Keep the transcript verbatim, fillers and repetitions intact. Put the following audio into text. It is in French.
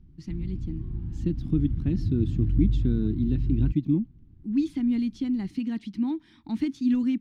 Samuel Etienne. Cette revue de presse euh, sur Twitch, euh, il l'a fait gratuitement ? Oui, Samuel Etienne l'a fait gratuitement. En fait, il aurait